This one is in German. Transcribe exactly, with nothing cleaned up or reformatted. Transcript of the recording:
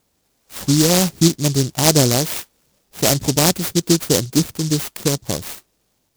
Früher hielt man den Aderlass für ein probates Mittel zur Entgiftung des Körpers.